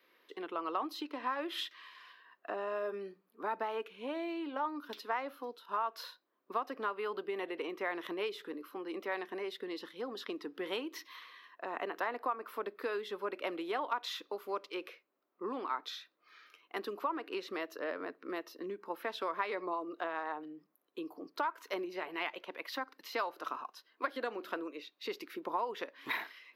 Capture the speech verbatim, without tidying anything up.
in het Langeland ziekenhuis. Um, waarbij ik heel lang getwijfeld had wat ik nou wilde binnen de, de interne geneeskunde. Ik vond de interne geneeskunde in zijn geheel misschien te breed. Uh, en uiteindelijk kwam ik voor de keuze, word ik M D L-arts of word ik longarts? En toen kwam ik eens met, uh, met, met nu professor Heijerman uh, in contact. En die zei, nou ja, ik heb exact hetzelfde gehad. Wat je dan moet gaan doen is cystic fibrose.